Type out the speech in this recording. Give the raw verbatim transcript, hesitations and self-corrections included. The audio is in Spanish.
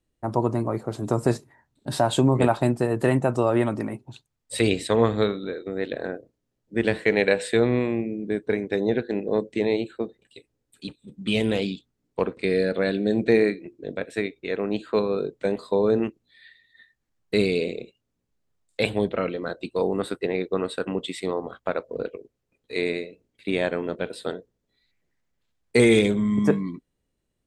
Tampoco tengo hijos, entonces, o sea, asumo que la gente de treinta todavía no tiene hijos. Sí, somos de, de la, de la generación de treintañeros que no tiene hijos y, que, y bien ahí, porque realmente me parece que criar un hijo tan joven eh, es muy problemático. Uno se tiene que conocer muchísimo más para poder eh, criar a una persona. Em,